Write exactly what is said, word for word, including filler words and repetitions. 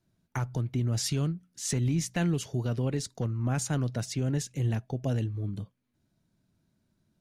A continuación se listan los jugadores con más anotaciones en la Copa del Mundo.